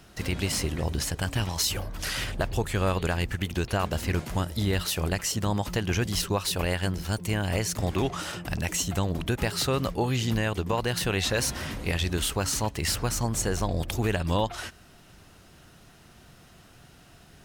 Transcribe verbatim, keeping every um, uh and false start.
été blessé lors de cette intervention. La procureure de la République de Tarbes a fait le point hier sur l'accident mortel de jeudi soir sur la R N vingt et un à Escondeau. Un accident où deux personnes originaires de Bordères-sur-l'Échesse et âgées de soixante et soixante-seize ans ont trouvé la mort.